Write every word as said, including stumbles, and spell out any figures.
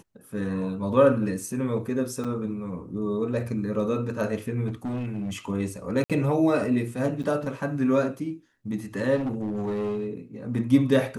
في موضوع السينما وكده، بسبب انه يقول لك الايرادات بتاعت الفيلم بتكون مش كويسة، ولكن هو الافيهات بتاعته لحد دلوقتي بتتقال وبتجيب ضحك